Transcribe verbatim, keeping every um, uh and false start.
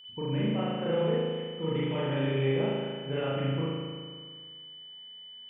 Put नहीं पास करोगे तो डिफॉल्ट वैल्यू लेगा। अगर आप इनपुट